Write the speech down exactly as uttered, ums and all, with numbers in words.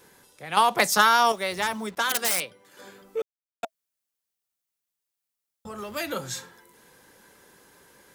Que no, pesado, que ya es muy tarde. Por lo menos.